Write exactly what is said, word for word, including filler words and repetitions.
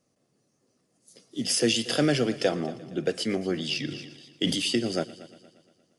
Il s'agit très majoritairement de bâtiments religieux, édifiés dans un